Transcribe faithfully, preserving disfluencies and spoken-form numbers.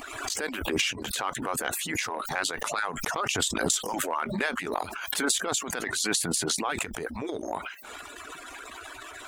Extended edition to talk about that future as a cloud consciousness over our nebula, to discuss what that existence is like a bit more.